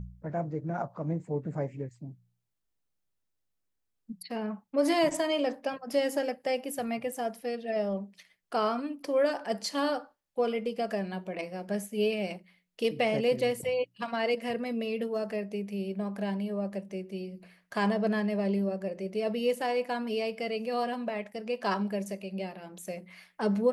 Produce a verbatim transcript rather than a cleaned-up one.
But आप देखना upcoming four to five years में। अच्छा, मुझे ऐसा नहीं लगता। मुझे ऐसा लगता है कि समय के साथ फिर अ, काम थोड़ा अच्छा क्वालिटी का करना पड़ेगा। बस ये है कि पहले एग्जैक्टली। जैसे हमारे घर में मेड हुआ करती थी, नौकरानी हुआ करती थी, खाना बनाने वाली हुआ करती थी, अब ये सारे काम एआई करेंगे और हम बैठ करके काम कर सकेंगे आराम से। अब वो